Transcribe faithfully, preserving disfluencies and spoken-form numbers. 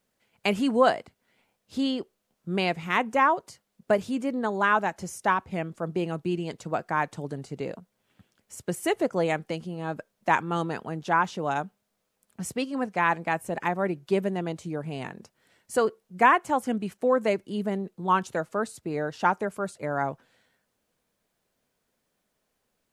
And he would. He may have had doubt, but he didn't allow that to stop him from being obedient to what God told him to do. Specifically, I'm thinking of that moment when Joshua was speaking with God and God said, I've already given them into your hand. So God tells him before they've even launched their first spear, shot their first arrow,